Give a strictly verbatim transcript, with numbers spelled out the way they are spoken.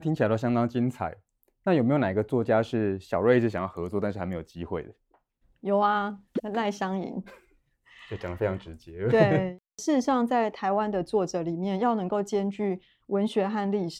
听起来都相当精彩。那有没有哪个作家是小瑞一直想要合作，但是还没有机会的？有啊，赖香吟。就讲得非常直接。对，事实上在台湾的作者里面，要能够兼具文学和历史，